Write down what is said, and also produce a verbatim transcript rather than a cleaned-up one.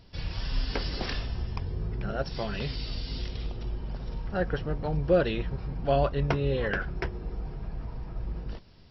Now that's funny. I crushed my own buddy while in the air.